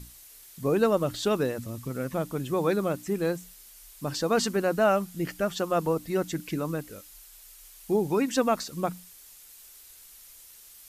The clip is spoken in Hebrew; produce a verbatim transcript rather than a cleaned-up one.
ואוי לו המחשבת, איפה הקודש בו, ואוי לו מהצילס, מחשבה של בן אדם נכתב שם באותיות של קילומטר. הוא רואים שם